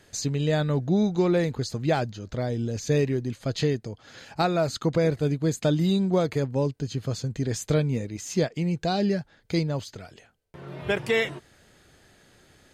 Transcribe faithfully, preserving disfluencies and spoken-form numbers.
Massimiliano Gugole in questo viaggio tra il serio ed il faceto alla scoperta di questa lingua che a volte ci fa sentire stranieri sia in Italia che in Australia. Perché